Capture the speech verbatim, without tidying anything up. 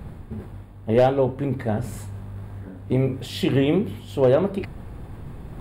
היה לו פנקס עם שירים שהוא היה מתאים.